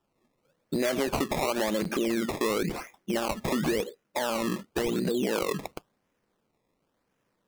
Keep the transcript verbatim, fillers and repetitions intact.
Never to come on a green cord, not to get on in the world.